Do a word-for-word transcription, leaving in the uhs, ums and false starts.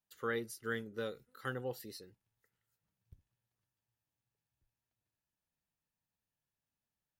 parades during the carnival season.